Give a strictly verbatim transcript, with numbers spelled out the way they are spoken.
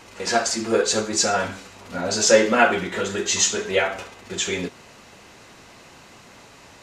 It's actually works every time. Now, as I say, it might be because Litchi split the app between the